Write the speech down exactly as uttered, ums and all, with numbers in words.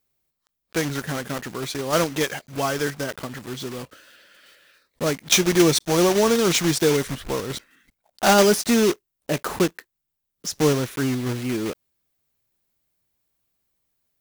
things are kind of controversial. I don't get why they're that controversial, though. Like, should we do a spoiler warning, or should we stay away from spoilers? Uh, let's do a quick spoiler-free review.